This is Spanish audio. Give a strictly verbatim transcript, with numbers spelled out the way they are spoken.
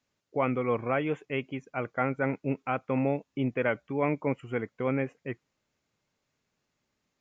Cuando los rayos X alcanzan un átomo, interactúan con sus electrones extranjeros.